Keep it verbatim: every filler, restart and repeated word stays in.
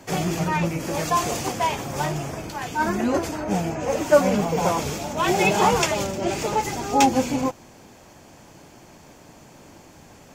Ito, ito. one twenty-five.